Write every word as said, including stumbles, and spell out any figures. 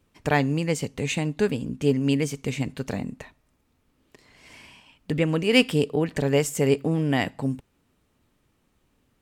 tra il millesettecentoventi e il millesettecentotrenta. Dobbiamo dire che oltre ad essere un compositore